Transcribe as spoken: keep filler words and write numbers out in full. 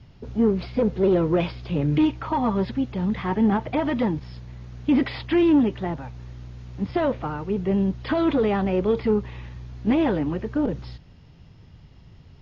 You simply arrest him. Because we don't have enough evidence. He's extremely clever. And so far, we've been totally unable to nail him with the goods.